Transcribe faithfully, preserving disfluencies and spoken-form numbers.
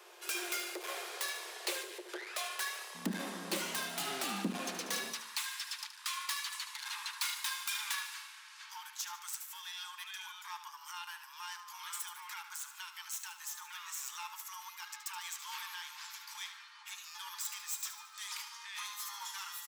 Choppers are fully loaded, do it proper. I'm hotter than my opponents. Tell the coppers I'm not gonna stop this moment. This is lava flowing, got the tires going, I ain't moving quick. Hating on them, skin is too thick. Waiting for them, gotta